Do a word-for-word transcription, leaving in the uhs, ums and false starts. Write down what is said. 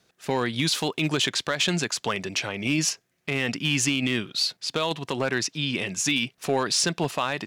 For useful English expressions explained in Chinese, and E Z News, spelled with the letters E and Z, for simplified